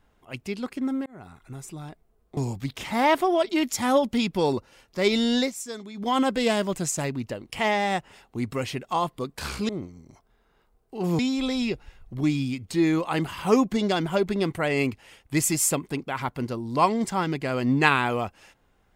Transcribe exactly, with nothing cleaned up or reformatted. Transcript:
I did look in the mirror and I was like, oh, be careful what you tell people. They listen. We want to be able to say we don't care. We brush it off, but cling. Really, we do. I'm hoping, I'm hoping and praying this is something that happened a long time ago and now